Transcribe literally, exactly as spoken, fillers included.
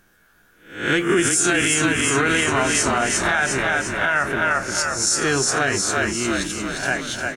Liquid sodium, beryllium oxide, cadmium, paraffin, steel plates were used for protection.